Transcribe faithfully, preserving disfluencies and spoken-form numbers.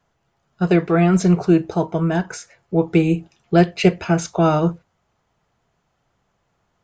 Other brands include Pulpamex, Whoopee, Leche Pascual,